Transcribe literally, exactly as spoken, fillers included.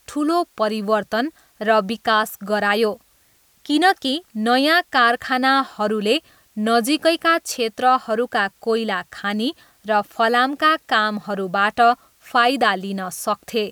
ठुलो परिवर्तन र विकास गरायो, किनकि नयाँ कारखानाहरूले नजिकैका क्षेत्रहरूका कोइला खानी र फलामका कामहरूबाट फाइदा लिन सक्थे।